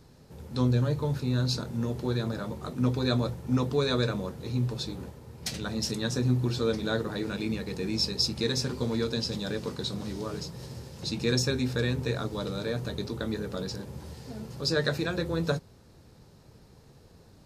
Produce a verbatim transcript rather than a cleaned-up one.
Donde no hay confianza no puede haber amor, no puede amor, no puede haber amor, es imposible. En las enseñanzas de un curso de milagros hay una línea que te dice: si quieres ser como yo te enseñaré porque somos iguales. Si quieres ser diferente, aguardaré hasta que tú cambies de parecer. O sea que a final de cuentas